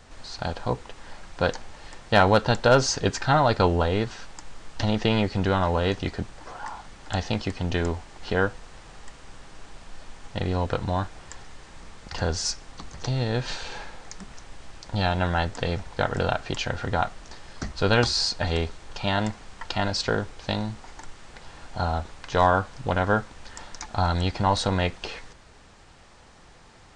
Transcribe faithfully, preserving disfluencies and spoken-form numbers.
as I had hoped. But yeah, what that does, it's kind of like a lathe. Anything you can do on a lathe, you could, I think you can do here. Maybe a little bit more. Because if, yeah, never mind, they got rid of that feature, I forgot. So there's a can, canister thing, uh, jar, whatever. Um, you can also make